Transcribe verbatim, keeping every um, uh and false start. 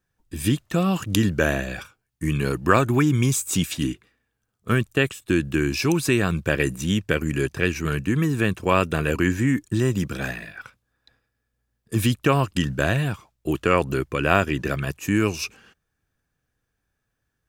Victor Gilbert, une Broadway mystifiée. Un texte de José-Anne Paradis paru le treize juin deux mille vingt-trois dans la revue Les Libraires. Victor Gilbert, auteur de polar et dramaturge,